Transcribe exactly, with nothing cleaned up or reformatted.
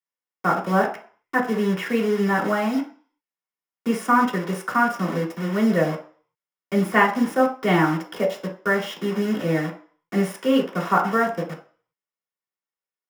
thought Gluck, after being treated in that way. He sauntered disconsolately to the window, and sat himself down to catch the fresh evening air and escape the hot breath of it.